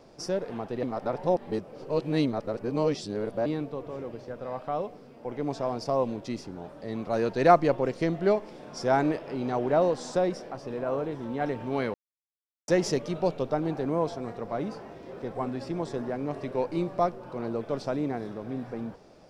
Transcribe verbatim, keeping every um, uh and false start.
En materia de matar topet, matar de noise, de todo lo que se ha trabajado, porque hemos avanzado muchísimo. En radioterapia, por ejemplo, se han inaugurado seis aceleradores lineales nuevos, seis equipos totalmente nuevos en nuestro país, que cuando hicimos el diagnóstico Impact con el doctor Salina en el dos mil veinte,